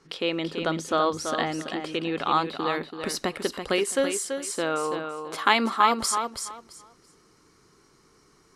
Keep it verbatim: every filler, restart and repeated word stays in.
came into came themselves, into themselves and continued and on to their on respective places. places. So, so time hops. Time hops.